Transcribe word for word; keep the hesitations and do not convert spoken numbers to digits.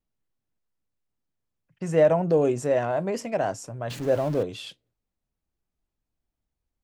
Fizeram dois, é, é meio sem graça, mas fizeram dois.